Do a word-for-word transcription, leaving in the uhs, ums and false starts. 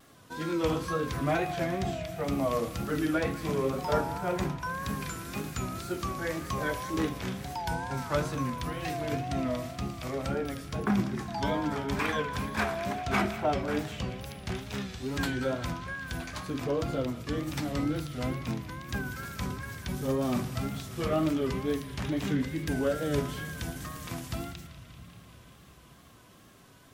Even though it's a dramatic change from a really light to a darker color, super paint's actually impressing me pretty good, you know. I didn't expect it to go really good. It's coverage. We don't need uh, two coats, I don't think, not on this dry. So um, just put on a little bit, make sure you keep a wet edge.